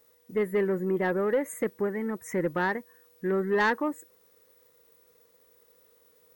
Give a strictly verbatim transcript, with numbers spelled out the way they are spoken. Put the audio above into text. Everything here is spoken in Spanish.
Desde los miradores se pueden observar los lagos